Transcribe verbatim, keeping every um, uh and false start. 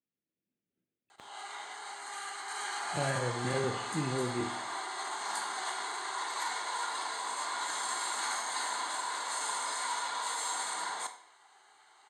I have never seen movie.